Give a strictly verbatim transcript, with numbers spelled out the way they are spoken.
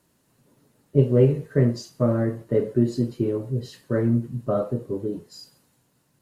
It later transpired that Busuttil was framed by the police.